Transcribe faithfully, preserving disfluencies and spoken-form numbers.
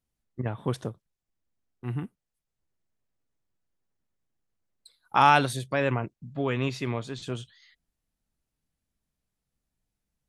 Ya, justo. Ujú. Ah, los Spider-Man, buenísimos esos.